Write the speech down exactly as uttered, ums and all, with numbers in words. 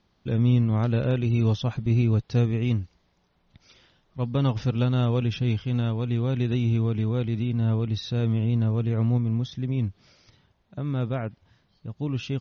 الأمين وعلى آله وصحبه والتابعين. ربنا اغفر لنا ولشيخنا ولوالديه ولوالدينا وللسامعين ولعموم المسلمين. أما بعد، يقول الشيخ